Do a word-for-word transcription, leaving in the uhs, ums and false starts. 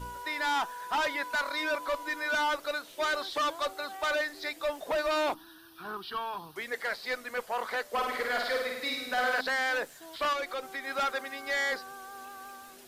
Ahí está River con dignidad, con esfuerzo, con transparencia y con juego. Yo vine creciendo y me forjé cual mi generación distinta debe ser. Soy continuidad de mi niñez.